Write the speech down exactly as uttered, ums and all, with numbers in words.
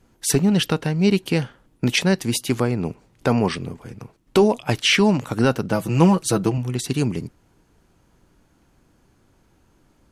Соединенные Штаты Америки начинают вести войну, таможенную войну. То, о чем когда-то давно задумывались римляне.